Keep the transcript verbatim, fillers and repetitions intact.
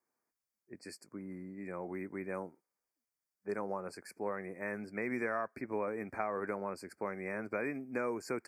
it just, we, you know, we, we don't, they don't want us exploring the ends. Maybe there are people in power who don't want us exploring the ends, but I didn't know so